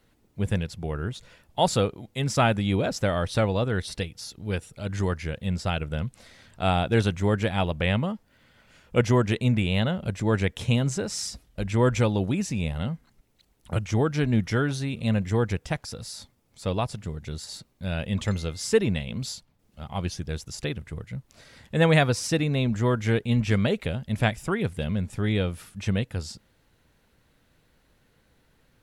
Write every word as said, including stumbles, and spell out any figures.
within its borders. Also, inside the U S, there are several other states with a Georgia inside of them. Uh, there's a Georgia, Alabama, a Georgia, Indiana, a Georgia, Kansas, a Georgia, Louisiana, a Georgia, New Jersey, and a Georgia, Texas. So lots of Georgias uh, in terms of city names. Uh, obviously, there's the state of Georgia. And then we have a city named Georgia in Jamaica. In fact, three of them, and three of Jamaica's